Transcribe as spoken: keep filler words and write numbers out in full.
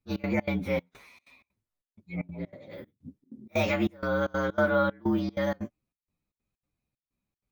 ovviamente eh, capito, loro lui